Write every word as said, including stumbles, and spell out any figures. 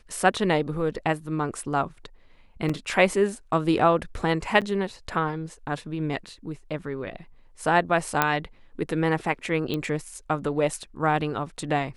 such a neighbourhood as the monks loved, and traces of the old Plantagenet times are to be met with everywhere, side by side with the manufacturing interests of the West Riding of today.